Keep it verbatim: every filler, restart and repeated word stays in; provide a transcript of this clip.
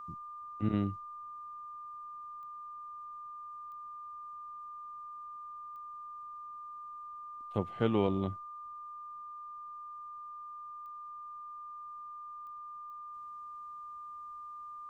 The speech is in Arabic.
امم. طب حلو والله.